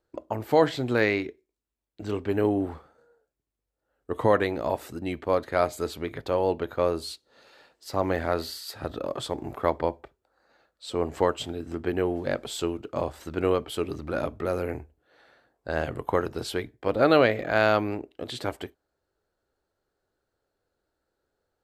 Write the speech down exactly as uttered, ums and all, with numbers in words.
Unfortunately, there'll be no recording of the new podcast this week at all because Sammy has had something crop up. So unfortunately, there'll be no episode of there'll be no episode of the Blethering uh, recorded this week. But anyway, um, I just have to